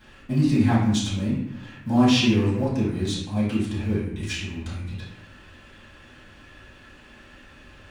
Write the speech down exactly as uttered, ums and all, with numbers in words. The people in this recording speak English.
Anything happens to me, my share of what there is, I give to her if she will take it.